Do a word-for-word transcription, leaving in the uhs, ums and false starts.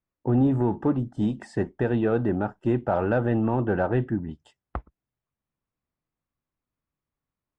Au niveau politique, cette période est marquée par l'avènement de la République.